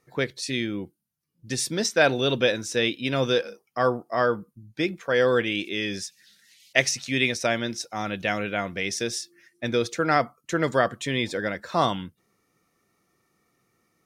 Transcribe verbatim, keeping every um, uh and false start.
quick to dismiss that a little bit and say, you know, the our our big priority is executing assignments on a down to down basis, and those turn up turnover opportunities are going to come.